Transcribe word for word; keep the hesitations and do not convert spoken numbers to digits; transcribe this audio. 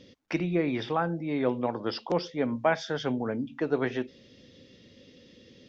Cria a Islàndia i el nord d'Escòcia en basses amb una mica de vegetació.